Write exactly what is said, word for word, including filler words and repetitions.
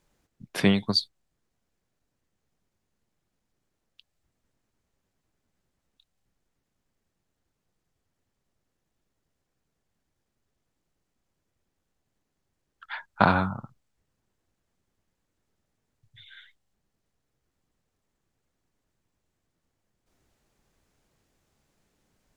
Sim, com- ah,